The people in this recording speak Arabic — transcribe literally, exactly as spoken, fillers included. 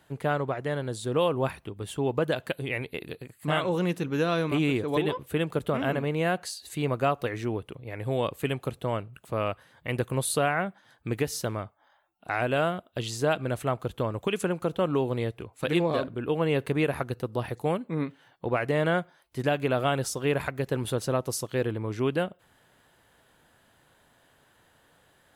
كانوا بعدين نزلوه لوحده بس هو بدأ ك... يعني مع أغنية البداية ومع إيه فيلم, فيلم كرتون أنيمانياكس في مقاطع جوته يعني هو فيلم كرتون فعندك نص ساعة مقسمة على أجزاء من أفلام كرتون وكل فيلم كرتون له أغنيته فإبدأ بالأغنية الكبيرة حقت الضاحكون م- وبعدين تلاقي الأغاني الصغيرة حقت المسلسلات الصغيرة اللي موجودة